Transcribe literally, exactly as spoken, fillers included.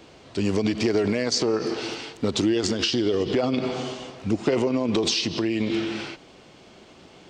të një vendi tjetër nesër në tryezën e Këshillit Evropian nuk e vënon dot Shqipërinë